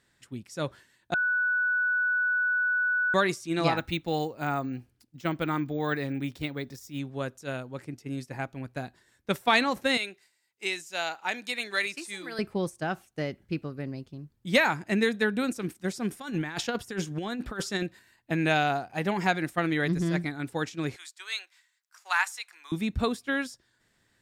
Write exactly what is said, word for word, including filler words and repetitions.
week. So uh, we've already seen a yeah. lot of people um, jumping on board, and we can't wait to see what uh, what continues to happen with that. The final thing is uh, I'm getting ready see to some really cool stuff that people have been making. Yeah, and they're they're doing some there's some fun mashups. There's one person, and uh, I don't have it in front of me right mm-hmm. this second, unfortunately, who's doing classic movie posters.